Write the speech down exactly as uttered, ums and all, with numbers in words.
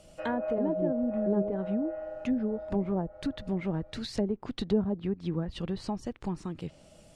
Interview. L'interview du jour. Bonjour à toutes, bonjour à tous à l'écoute de Radio Diois sur le cent sept point cinq F M.